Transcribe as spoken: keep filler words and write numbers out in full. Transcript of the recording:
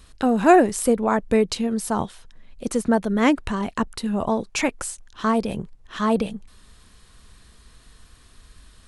"Oh ho," said Whitebird to himself. "It is Mother Magpie up to her old tricks, hiding, hiding."